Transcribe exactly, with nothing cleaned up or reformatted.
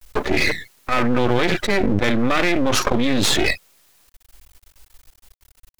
al noroeste del Mare Moscoviense.